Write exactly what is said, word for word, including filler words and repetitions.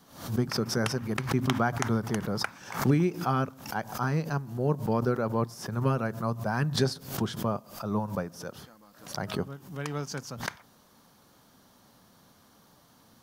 big success in getting people back into the theaters. We are, I, I am more bothered about cinema right now than just Pushpa alone by itself. Thank you. Very well said, sir.